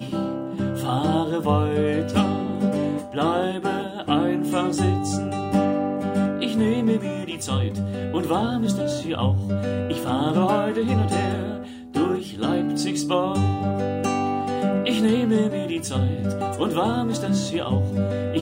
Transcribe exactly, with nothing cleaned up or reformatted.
Fahre weiter, bleibe einfach sitzen. Ich nehme mir die Zeit und warm ist es hier auch. Ich fahre heute hin und her durch Leipzigs Bau. Ich nehme mir die Zeit und warm ist es hier auch. Ich